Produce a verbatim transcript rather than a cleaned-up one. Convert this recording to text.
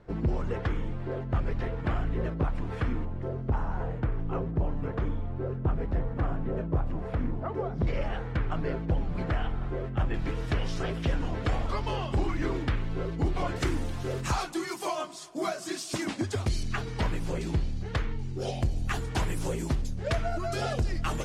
Already, I'm a dead man in a battlefield. I am born ready. I'm a dead man in a battlefield. Yeah, I'm a born winner. I'm a big force like Yellow One. Come on, who you? Who got you? How do you form? Where's this shield? I'm coming for you. I'm coming for you. I'm a